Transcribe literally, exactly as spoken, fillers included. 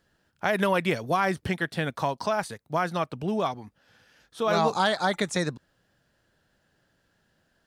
I had no idea. Why is Pinkerton a cult classic? Why is not the Blue Album? So well, I, I I could say the